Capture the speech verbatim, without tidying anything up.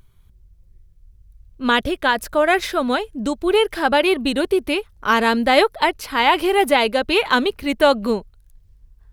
মাঠে কাজ করার সময় দুপুরের খাবারের বিরতিতে আরামদায়ক আর ছায়াঘেরা জায়গা পেয়ে আমি কৃতজ্ঞ।